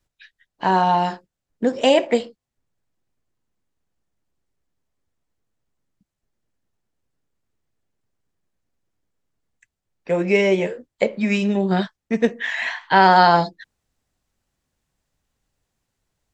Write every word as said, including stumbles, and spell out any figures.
À, nước ép đi. Trời ghê vậy, ép duyên luôn hả? À,